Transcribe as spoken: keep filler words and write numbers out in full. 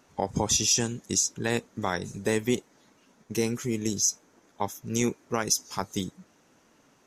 Opposition is led by David Gangrilis of New Rights Party.